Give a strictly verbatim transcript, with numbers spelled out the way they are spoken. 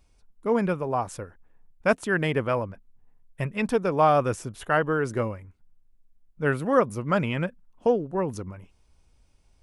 Go into the law, sir. That's your native element. And into the law the subscriber is going. There's worlds of money in it. Whole worlds of money.